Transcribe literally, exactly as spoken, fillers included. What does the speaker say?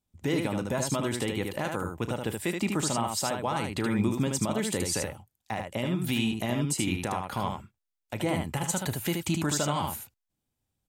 Big on the best Mother's Day gift ever with up to fifty percent off site-wide during Movement's Mother's Day sale at M V M T dot com. Again, that's up to fifty percent off.